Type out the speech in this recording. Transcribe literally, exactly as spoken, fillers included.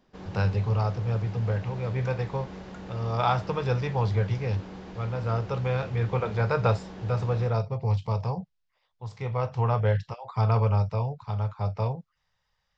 पता है देखो रात में अभी तुम बैठोगे, अभी मैं देखो अ, आज तो मैं जल्दी पहुंच गया ठीक है, वरना ज़्यादातर मैं मेरे को लग जाता है दस दस बजे रात में पहुंच पाता हूँ। उसके बाद थोड़ा बैठता हूँ, खाना बनाता हूँ, खाना खाता हूँ,